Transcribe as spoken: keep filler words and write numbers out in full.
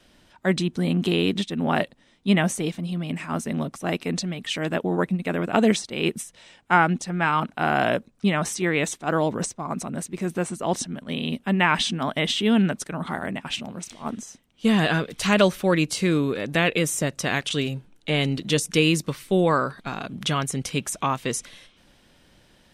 are deeply engaged in what, you know, safe and humane housing looks like, and to make sure that we're working together with other states um, to mount a, you know, serious federal response on this, because this is ultimately a national issue and that's going to require a national response. Yeah, uh, Title forty-two, that is set to actually end just days before uh, Johnson takes office.